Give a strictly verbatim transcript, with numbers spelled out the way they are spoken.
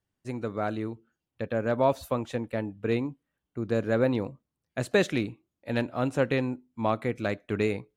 the value that a RevOps function can bring to their revenue, especially in an uncertain market like today.